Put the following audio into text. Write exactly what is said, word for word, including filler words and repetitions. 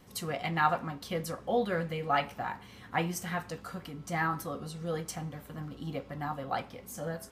to it. And now that my kids are older, they like that. I used to have to cook it down till it was really tender for them to eat it, but now they like it. So that's